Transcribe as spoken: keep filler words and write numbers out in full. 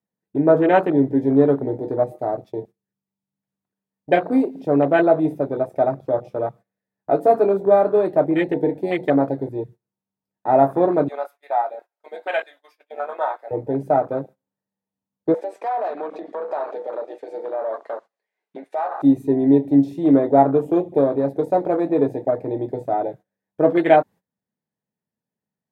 Immaginatevi un prigioniero come poteva starci. Da qui c'è una bella vista della Scala Chiocciola. Alzate lo sguardo e capirete perché è chiamata così. Ha la forma di una spirale, come quella del guscio di una lumaca, non pensate? Questa scala è molto importante per la difesa della rocca. Infatti, se mi metto in cima e guardo sotto, riesco sempre a vedere se qualche nemico sale. Proprio grazie